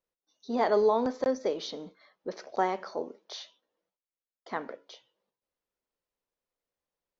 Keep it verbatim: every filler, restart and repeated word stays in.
He had a long association with Clare College, Cambridge.